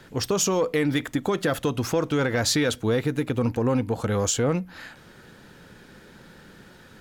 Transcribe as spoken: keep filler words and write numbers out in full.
Ωστόσο, ενδεικτικό και αυτό του φόρτου εργασίας που έχετε και των πολλών υποχρεώσεων,